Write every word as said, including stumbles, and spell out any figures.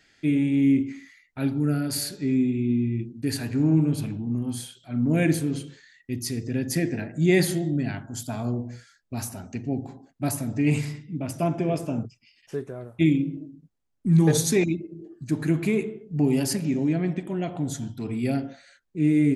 eh, algunos eh, desayunos, algunos almuerzos, etcétera, etcétera. Y eso me ha costado bastante poco, bastante, bastante, bastante. Sí, claro. Y no Pero, sé, yo creo que voy a seguir obviamente con la consultoría